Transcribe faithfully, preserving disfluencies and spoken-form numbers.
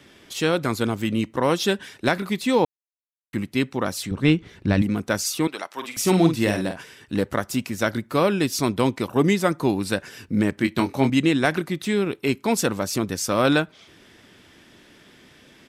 Dans un avenir proche, l'agriculture lutter pour assurer l'alimentation de la production mondiale. Les pratiques agricoles sont donc remises en cause. Mais peut-on combiner l'agriculture et conservation des sols ?